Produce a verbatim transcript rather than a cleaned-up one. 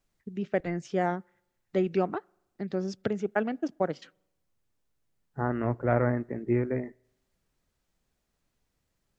diferencia de idioma. Entonces, principalmente es por eso. Ah, no, claro, es entendible.